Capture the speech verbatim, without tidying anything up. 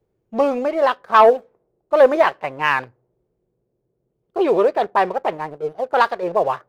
มึงไม่ได้รักเขาก็เลยไม่อยากแต่งงานก็อยู่กันด้วยกันไปมันก็แต่งงานกันเองเอ้ยก็รักกันเองเปล่าวะ